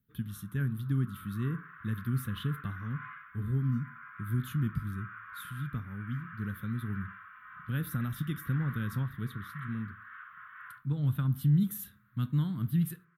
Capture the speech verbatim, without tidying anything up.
publicitaire, une vidéo est diffusée, la vidéo s'achève par un « Romy, veux-tu m'épouser ?» suivi par un « oui » de la fameuse Romy. Bref, c'est un article extrêmement intéressant à retrouver sur le site du Monde. Bon, on va faire un petit mix maintenant, un petit mix